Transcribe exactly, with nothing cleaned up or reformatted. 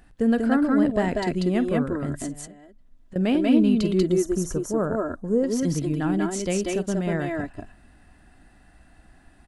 Then the, then colonel, the colonel went back, back to the, to the emperor, emperor and said, said, The man, the man you need to do this piece of work lives in the United States of America.